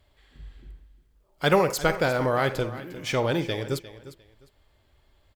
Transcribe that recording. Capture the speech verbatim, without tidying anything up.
I don't expect that M R I to show anything at this point.